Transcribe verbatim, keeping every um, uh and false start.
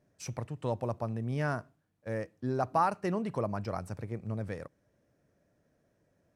soprattutto dopo la pandemia, eh, la parte, non dico la maggioranza perché non è vero,